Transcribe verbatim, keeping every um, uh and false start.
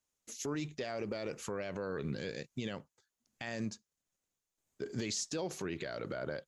freaked out about it forever. And, uh, you know, and th- they still freak out about it.